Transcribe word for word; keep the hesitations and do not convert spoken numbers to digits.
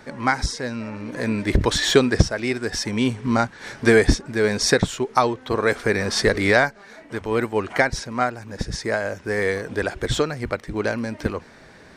más en, en disposición de salir de sí misma, de, de vencer su autorreferencialidad, de poder volcarse más a las necesidades de, de las personas y particularmente los